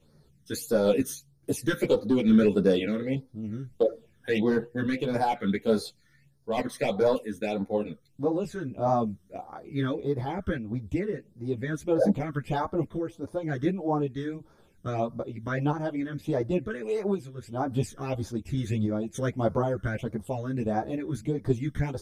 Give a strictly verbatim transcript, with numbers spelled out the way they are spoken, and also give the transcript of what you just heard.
just uh, it's it's difficult to do it in the middle of the day. You know what I mean? Mm-hmm. But hey, we're we're making it happen because Robert Scott Bell is that important. Well, listen, um, uh, you know, it happened. We did it. The Advanced Medicine Conference happened. Of course, the thing I didn't want to do uh, by, by not having an M C, I did. But it, it was, listen, I'm just obviously teasing you. It's like my briar patch. I could fall into that. And it was good because you kind of